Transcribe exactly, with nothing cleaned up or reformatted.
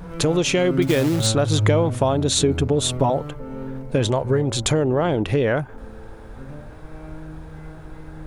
Till the show begins, let us go and find a suitable spot. There's not room to turn round here.